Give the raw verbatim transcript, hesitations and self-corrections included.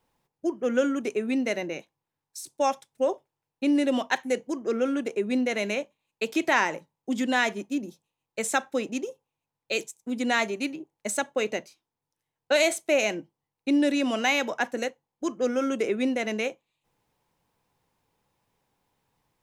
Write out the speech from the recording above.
ɓurɗo lollude e windere nde. Sport Pro inniri mo athlete ɓurɗo lollude e windere nde e kitaare ujunaji ɗiɗi e sappo e ɗiɗi e ujunaji ɗiɗi e sappo e tati. E S P N inniri mo nayeɓo athlete ɓurɗo lollude e windere nde